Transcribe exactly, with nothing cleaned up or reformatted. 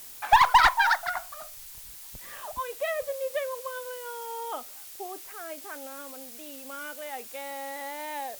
โอ้ยแกฉันดีใจมากๆเลยอ่ะผู้ชายฉันนะมันดีมากเลยอ่ะแก